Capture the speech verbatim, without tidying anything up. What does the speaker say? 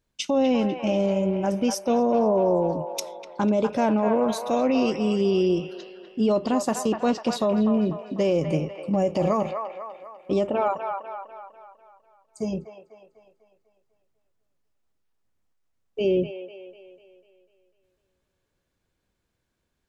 Mucho en, en- ¿has visto American Horror Story y, y otras así, pues, que son de, de- como de terror? Ella trabaja, sí, sí.